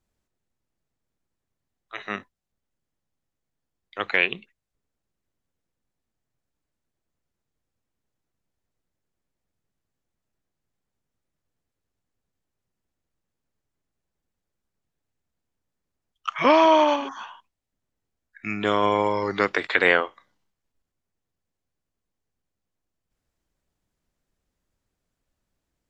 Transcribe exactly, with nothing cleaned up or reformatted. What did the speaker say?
Ujú. Ok. ¡Oh! No, no te creo.